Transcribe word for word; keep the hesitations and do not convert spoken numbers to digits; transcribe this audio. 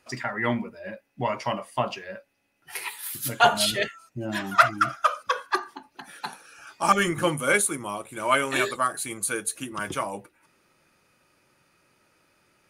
to carry on with it while trying to fudge it. Fudge it. Yeah. I mean, conversely, Mark, you know, I only had the vaccine to, to keep my job.